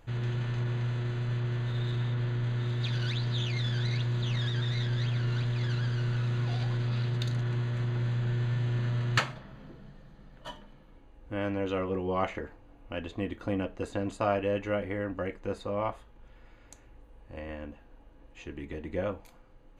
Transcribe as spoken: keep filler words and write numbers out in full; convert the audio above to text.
And there's our little washer. I just need to clean up this inside edge right here and break this off, and should be good to go.